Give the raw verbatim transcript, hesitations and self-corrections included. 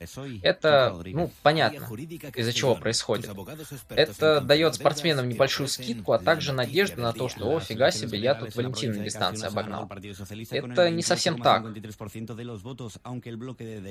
Это, ну, понятно, из-за чего происходит. Это дает спортсменам небольшую скидку, а также надежду на то, что, о, фига себе, я тут Валентина на дистанции обогнал. Это не совсем так.